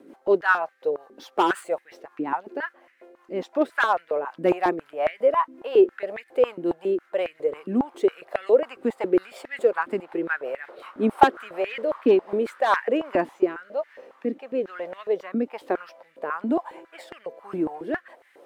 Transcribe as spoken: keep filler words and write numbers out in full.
ho dato spazio a questa pianta, eh, spostandola dai rami di edera e permettendo di prendere luce e calore di queste bellissime giornate di primavera. Infatti vedo che mi sta ringraziando perché vedo le nuove gemme che stanno spuntando e sono curiosa